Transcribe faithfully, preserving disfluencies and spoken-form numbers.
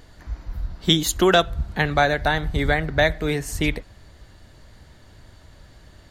He stood up, and by the time he went back to his seat